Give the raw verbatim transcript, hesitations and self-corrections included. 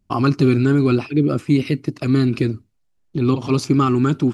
عملت برنامج ولا حاجه بيبقى فيه حته امان كده، اللي هو خلاص فيه معلومات